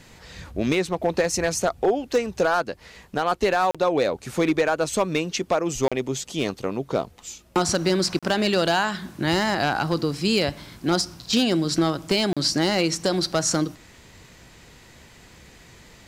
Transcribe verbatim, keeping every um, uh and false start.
O mesmo acontece nesta outra entrada, na lateral da U E L, que foi liberada somente para os ônibus que entram no campus. Nós sabemos que para melhorar, né, a, a rodovia, nós tínhamos, nós temos, né, estamos passando